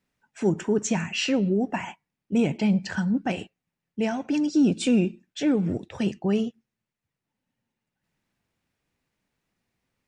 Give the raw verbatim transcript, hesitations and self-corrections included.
复出甲士五百，列阵城北，辽兵易聚，至武退归。